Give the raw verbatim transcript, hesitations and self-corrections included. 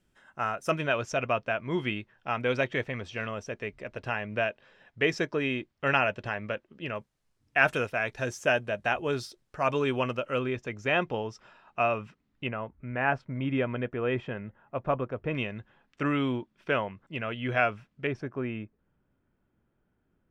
Uh, something that was said about that movie, um, there was actually a famous journalist, I think, at the time that basically, or not at the time, but, you know, after the fact, has said that that was probably one of the earliest examples of, you know, mass media manipulation of public opinion through film. You know, you have basically